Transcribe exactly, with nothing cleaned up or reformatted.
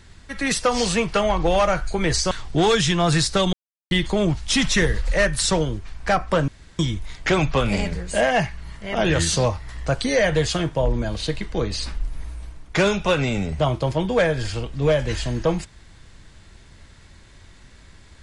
Estamos então agora começando. Hoje nós estamos aqui com o teacher Edson Campanini. Campanini. É, é, olha só. Tá aqui Ederson e Paulo Melo, você que pôs. Campanini. Não, estamos falando do Ederson, do Ederson, então.